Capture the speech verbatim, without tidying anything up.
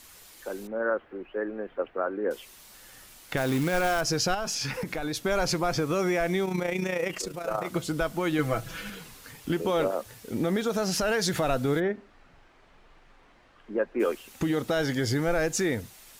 Καλημέρα στους Έλληνες της Αυστραλίας. Καλημέρα σε εσάς, καλησπέρα σε εμάς εδώ, διανύουμε, είναι έξι παρά είκοσι το απόγευμα. Λοιπόν, νομίζω θα σας αρέσει η Φαραντούρη. Γιατί όχι. Που γιορτάζει και σήμερα, έτσι.